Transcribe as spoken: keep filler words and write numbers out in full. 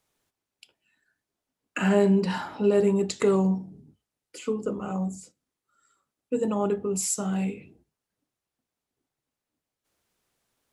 And letting it go through the mouth with an audible sigh.